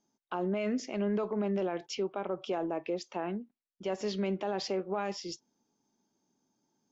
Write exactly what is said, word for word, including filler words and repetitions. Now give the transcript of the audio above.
Almenys en un document de l'arxiu parroquial d'aquest any ja s'esmenta la seua existència.